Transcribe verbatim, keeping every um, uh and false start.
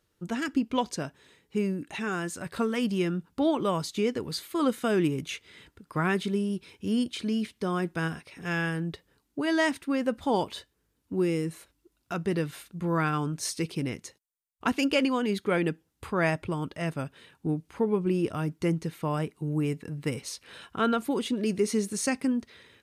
The happy plotter who has a caladium bought last year that was full of foliage, but gradually each leaf died back and we're left with a pot with a bit of brown stick in it. I think anyone who's grown a prayer plant ever will probably identify with this. And unfortunately, this is the second